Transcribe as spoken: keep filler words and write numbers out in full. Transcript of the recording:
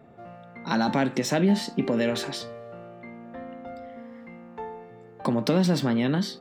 a la par que sabias y poderosas. Como todas las mañanas,